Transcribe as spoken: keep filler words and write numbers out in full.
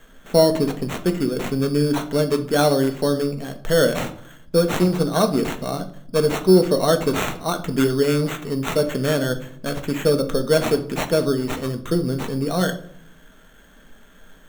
Fault is conspicuous in the new splendid gallery forming at Paris, though it seems an obvious thought that a school for artists ought to be arranged in such a manner as to show the progressive discoveries and improvements in the art.